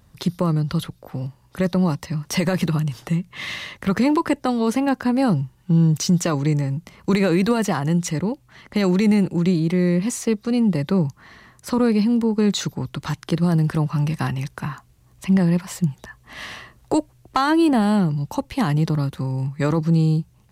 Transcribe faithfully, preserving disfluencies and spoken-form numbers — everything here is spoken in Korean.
기뻐하면 더 좋고 그랬던 것 같아요. 제가 기도 아닌데. 그렇게 행복했던 거 생각하면 음, 진짜 우리는 우리가 의도하지 않은 채로 그냥 우리는 우리 일을 했을 뿐인데도 서로에게 행복을 주고 또 받기도 하는 그런 관계가 아닐까 생각을 해봤습니다. 꼭 빵이나 뭐 커피 아니더라도 여러분이